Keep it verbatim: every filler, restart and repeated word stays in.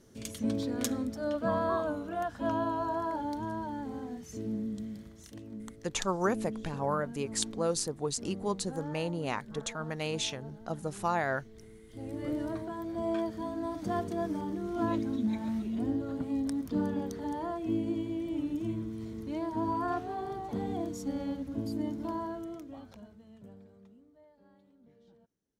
שים shalom tova uvracha. The terrific power of the explosive was equal to the maniac determination of the fire.